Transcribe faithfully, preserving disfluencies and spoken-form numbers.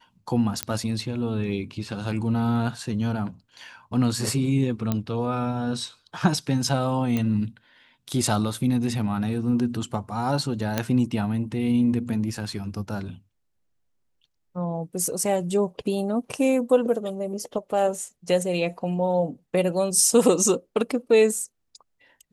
con más paciencia lo de quizás alguna señora. O no sé si de pronto has, has pensado en quizás los fines de semana ir donde tus papás o ya definitivamente independización total. No, pues, o sea, yo opino que volver donde mis papás ya sería como vergonzoso, porque pues